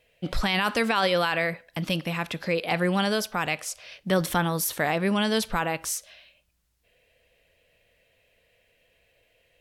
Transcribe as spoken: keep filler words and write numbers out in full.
plan out their value ladder and think they have to create every one of those products, build funnels for every one of those products,